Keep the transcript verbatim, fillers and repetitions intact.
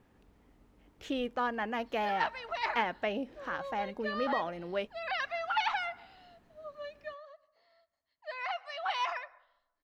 ทีตอนนั้นนะแกแอบไปหาแฟนกูยังไม่บอกเลยนะเว้ย